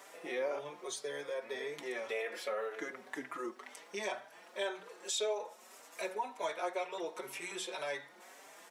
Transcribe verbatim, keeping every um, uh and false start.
Yeah. Roland was there that day. Yeah. Dana Broussard. Good, good group. Yeah. And so at one point I got a little confused and I